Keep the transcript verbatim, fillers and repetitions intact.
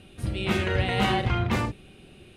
Spirit.